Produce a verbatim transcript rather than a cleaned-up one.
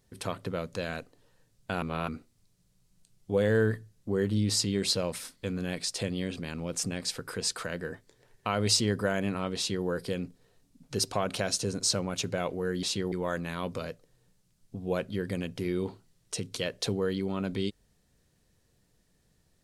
We've talked about that. Um, um, where where do you see yourself in the next ten years, man? What's next for Chris Kreger? Obviously, you're grinding. Obviously, you're working. This podcast isn't so much about where you see where you are now, but what you're going to do to get to where you want to be.